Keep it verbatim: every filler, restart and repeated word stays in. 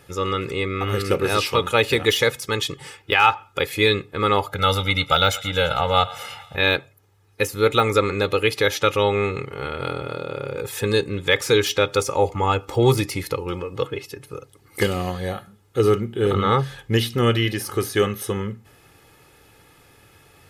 sondern eben ich glaub, erfolgreiche schon, ja. Geschäftsmenschen. Ja, bei vielen immer noch, genauso wie die Ballerspiele, aber äh, es wird langsam in der Berichterstattung, äh, findet ein Wechsel statt, dass auch mal positiv darüber berichtet wird. Genau, ja. Also ähm, nicht nur die Diskussion zum